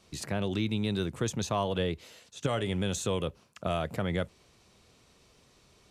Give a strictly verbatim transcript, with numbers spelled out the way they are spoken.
He's kind of leading into the Christmas holiday starting in Minnesota uh, coming up.